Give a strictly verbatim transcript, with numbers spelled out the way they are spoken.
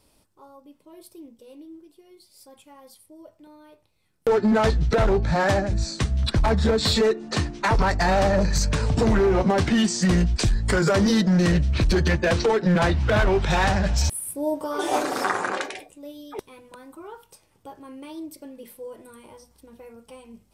I'll be posting gaming videos such as Fortnite, Fortnite Battle Pass. I just shit out my ass, booted up my P C, cause I need need to get that Fortnite Battle Pass. Fall Guys, League and Minecraft, but my main's gonna be Fortnite as it's my favorite game.